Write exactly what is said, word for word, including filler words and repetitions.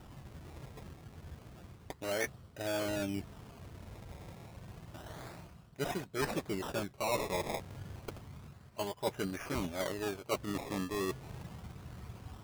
right? And this is basically the same process of a coffee machine, right? It is up in the same booth.